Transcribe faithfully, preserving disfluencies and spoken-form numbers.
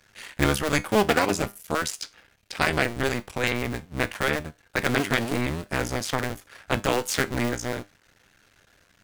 And it was really cool, but that was the first time I really played Metroid, like a Metroid game, as a sort of adult, certainly as a